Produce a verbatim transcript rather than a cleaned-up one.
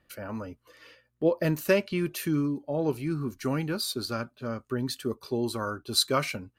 family. Well, and thank you to all of you who've joined us as that uh, brings to a close our discussion.